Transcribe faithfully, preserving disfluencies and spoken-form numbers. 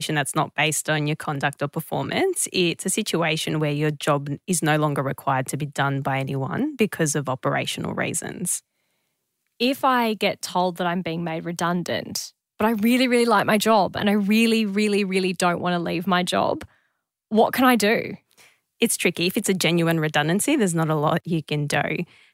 that's not based on your conduct or performance. It's a situation where your job is no longer required to be done by anyone because of operational reasons. If I get told that I'm being made redundant, but I really, really like my job and I really, really, really don't want to leave my job, what can I do? It's tricky. If it's a genuine redundancy, there's not a lot you can do.